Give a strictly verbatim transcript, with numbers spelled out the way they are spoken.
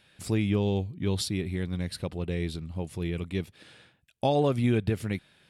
Hopefully you'll you'll see it here in the next couple of days, and hopefully it'll give all of you a different